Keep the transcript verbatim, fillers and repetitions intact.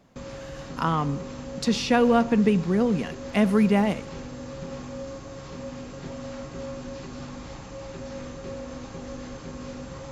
um, to show up and be brilliant every day.